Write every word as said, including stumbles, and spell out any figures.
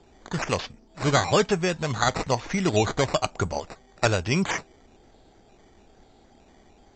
geschlossen. Sogar heute werden im Harz noch viele Rohstoffe abgebaut. Allerdings